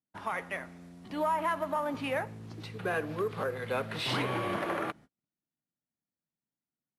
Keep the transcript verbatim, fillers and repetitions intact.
Partner. Do I have a volunteer? Too bad we're partnered up, because she...